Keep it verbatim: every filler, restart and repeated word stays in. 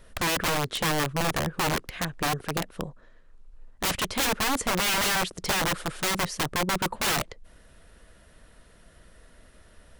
politely a chair of mother who looked happy and forgetful. After temperance, having arranged the table for further supper, we were quiet.